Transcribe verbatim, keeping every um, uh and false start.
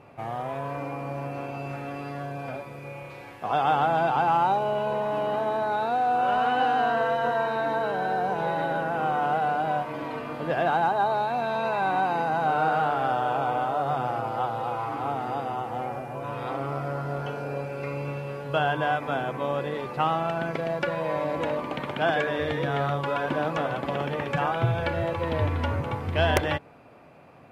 बलम बोरे छाड़ दे रे कलिया बलम बोरे छाड़ दे कले